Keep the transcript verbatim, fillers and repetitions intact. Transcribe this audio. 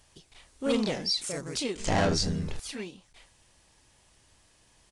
Windows Server two thousand three.